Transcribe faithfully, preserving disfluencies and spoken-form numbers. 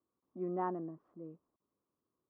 unanimously.